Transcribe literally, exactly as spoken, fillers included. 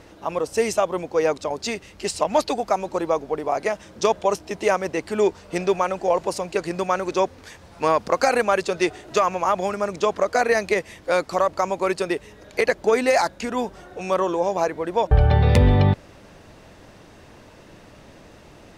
आमर से हिसाब से मुझे चाहूँगी कि समस्त को काम करने को पड़ा आज्ञा जो परिस्थिति आम देखिलु हिंदू मान को अल्प संख्यक हिंदू मान को जो प्रकार रे मारी जो आम माँ भौणी मान जो प्रकार रे आंके खराब काम कर एटा कोइले आखिरु मोर लोह बाहरी पड़ो।